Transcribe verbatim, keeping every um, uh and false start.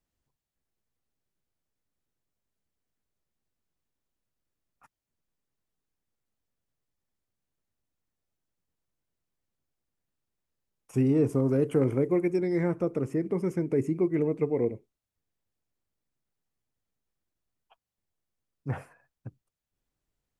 Sí, eso, de hecho, el récord que tienen es hasta trescientos sesenta y cinco kilómetros por hora.